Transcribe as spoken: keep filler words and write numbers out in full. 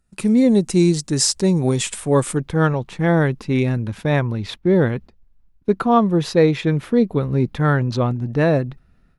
Communities distinguished for fraternal charity and the family spirit, the conversation frequently turns on the dead,